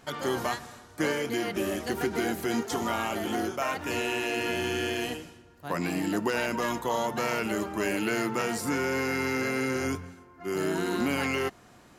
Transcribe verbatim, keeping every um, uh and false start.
Tuba, Kedi, Kefin, Chunga, le Bate. When le web and corbel, le quail, le bazoo.